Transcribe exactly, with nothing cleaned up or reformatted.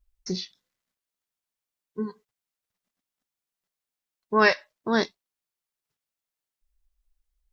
Si. Mm. Ouais, ouais.